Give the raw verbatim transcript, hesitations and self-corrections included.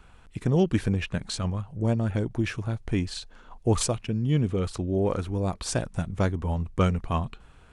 It can all be finished next summer, when I hope we shall have peace, or such an universal war as will upset that vagabond Bonaparte.